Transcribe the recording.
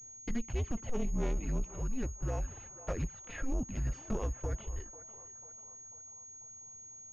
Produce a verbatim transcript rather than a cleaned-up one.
In the case of Teddy Rowe, it was only a bluff, but it's true and it's so unfortunate.